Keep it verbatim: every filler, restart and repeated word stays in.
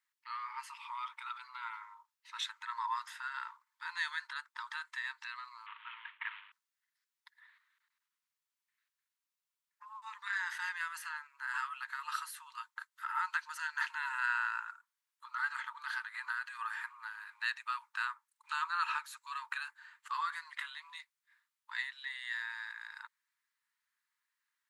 حصل حوار كده بينا فشدنا مع بعض، فبقالنا يومين تلات أو تلات أيام تقريبا بنتكلم. حوار بقى فاهم يعني، مثلا هقول لك ألخصه لك. عندك مثلا إن إحنا كنا عادي واحنا كنا خارجين عادي ورايحين النادي بقى وبتاع، كنا عاملين على حجز كورة وكده، فهو كان مكلمني وقايل لي